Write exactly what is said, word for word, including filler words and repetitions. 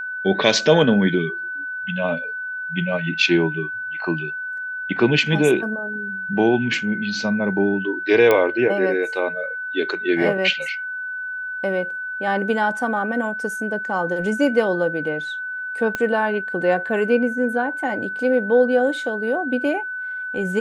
O Kastamonu muydu bina bina şey oldu, yıkıldı. Yıkılmış mıydı? Kastamonu. Boğulmuş mu? İnsanlar boğuldu. Dere vardı ya, dere Evet, yatağına yakın ev evet, yapmışlar. evet. Yani bina tamamen ortasında kaldı. Rize'de olabilir. Köprüler yıkıldı. Ya Karadeniz'in zaten iklimi bol yağış alıyor. Bir de e,